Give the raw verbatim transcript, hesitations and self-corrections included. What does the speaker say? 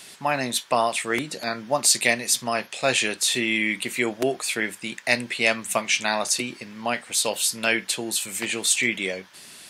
My name's Bart Reed, and once again it's my pleasure to give you a walkthrough of the N P M functionality in Microsoft's Node Tools for Visual Studio.